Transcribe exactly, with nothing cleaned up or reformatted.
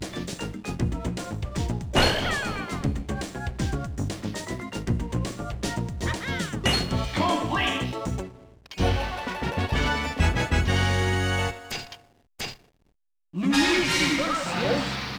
Luigi versus